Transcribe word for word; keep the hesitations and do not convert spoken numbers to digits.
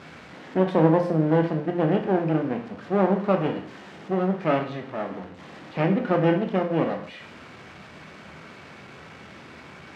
Yoksa babasının lafını dinlemek öldürülmektir. Bu onun kaderi. Bu onun tercihi pardon. Kendi kaderini kendi yaratmış.